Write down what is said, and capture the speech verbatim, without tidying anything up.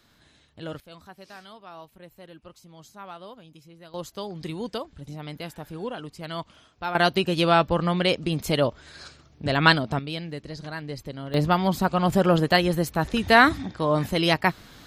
El Orfeón Jacetano va a ofrecer el próximo sábado, veintiséis de agosto, un tributo precisamente a esta figura, Luciano Pavarotti, que lleva por nombre Vincheró, de la mano también de tres grandes tenores. Vamos a conocer los detalles de esta cita con Celia Caz.